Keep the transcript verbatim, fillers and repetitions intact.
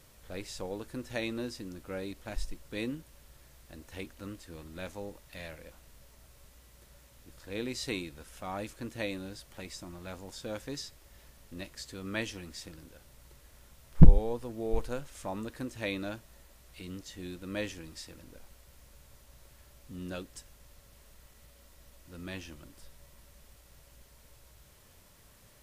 Place all the containers in the grey plastic bin and take them to a level area. You clearly see the five containers placed on a level surface next to a measuring cylinder. Pour the water from the container into the measuring cylinder. Note the measurement.